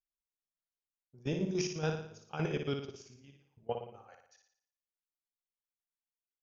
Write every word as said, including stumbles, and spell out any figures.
The Englishman was unable to sleep one night.